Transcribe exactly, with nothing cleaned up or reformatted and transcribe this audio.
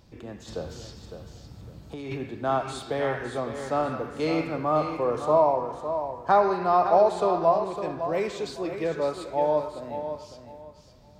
against us. He who did not spare his own Son, but gave him up for us all, how will he not also along with him graciously give us all things?